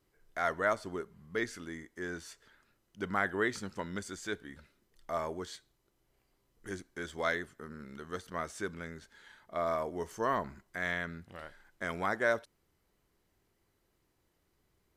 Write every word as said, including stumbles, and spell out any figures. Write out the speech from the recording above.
I wrestle with basically is the migration from Mississippi, uh, which his his wife and the rest of my siblings uh, were from, and right. and when I got